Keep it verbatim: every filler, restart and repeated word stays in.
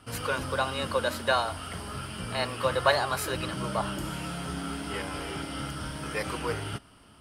Sekurang-kurangnya kau dah sedar and kau ada banyak masa lagi nak berubah. Ya, nanti aku pun